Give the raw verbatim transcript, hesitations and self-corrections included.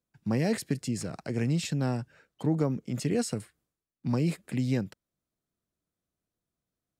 Моя экспертиза ограничена кругом интересов моих клиентов.